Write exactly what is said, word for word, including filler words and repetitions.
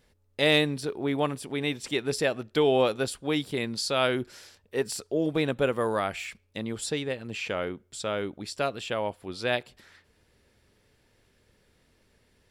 and we wanted to, we needed to get this out the door this weekend, so it's all been a bit of a rush, and you'll see that in the show. So we start the show off with Zach.